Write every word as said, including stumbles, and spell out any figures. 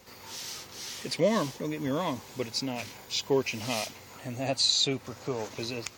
It's warm, don't get me wrong, but it's not scorching hot. And that's super cool because